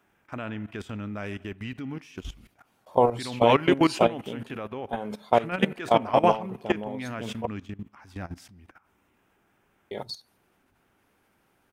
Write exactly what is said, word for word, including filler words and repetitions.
하나님께서는 나에게 믿음을 주셨습니다. 비록 멀리 볼 수는 없을지라도 하나님께서 나와 함께 동행하심을 의지하지 않습니다.